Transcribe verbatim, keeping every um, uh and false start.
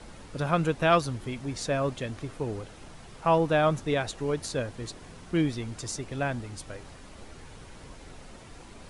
At a hundred thousand feet we sailed gently forward, hull down to the asteroid's surface, cruising to seek a landing space.